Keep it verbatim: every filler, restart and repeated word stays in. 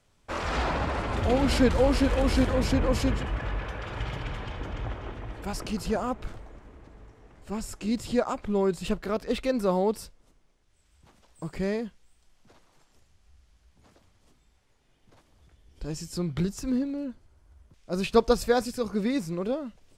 Oh shit, oh shit, oh shit, oh shit, oh shit. Was geht hier ab? Was geht hier ab, Leute? Ich habe gerade echt Gänsehaut. Okay. Da ist jetzt so ein Blitz im Himmel. Also ich glaube, das wäre es jetzt auch gewesen, oder?